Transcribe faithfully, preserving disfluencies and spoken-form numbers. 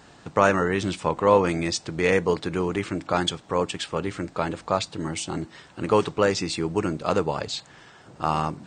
The primary reasons for growing is to be able to do different kinds of projects for different kind of customers and, and go to places you wouldn't otherwise. Uh,